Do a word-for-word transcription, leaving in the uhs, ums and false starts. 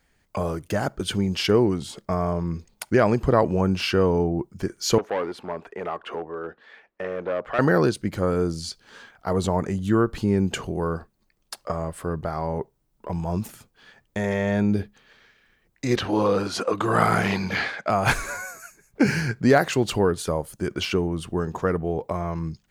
A gap between shows. Um, yeah, I only put out one show th- so far this month in October, and uh, primarily it's because I was on a European tour uh, for about a month, and it was a grind. Uh, the actual tour itself, the, the shows were incredible. Um,